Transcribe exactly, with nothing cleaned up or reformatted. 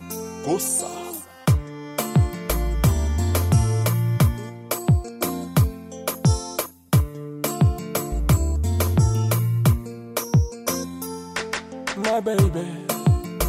قصة My baby